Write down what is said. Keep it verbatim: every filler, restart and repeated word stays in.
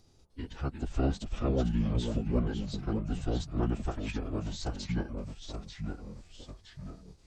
It had the first power looms for women and the first manufacture of Saturn.